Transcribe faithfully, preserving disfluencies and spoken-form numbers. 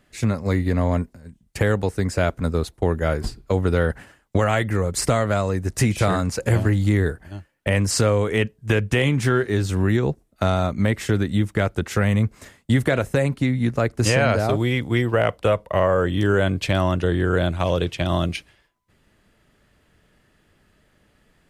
unfortunately, you know, and terrible things happen to those poor guys over there where I grew up, Star Valley, the Tetons, sure. every yeah. year. Yeah. And so it the danger is real. Uh, make sure that you've got the training. You've got a thank you you'd like to send yeah, out? Yeah, so we, we wrapped up our year-end challenge, our year-end holiday challenge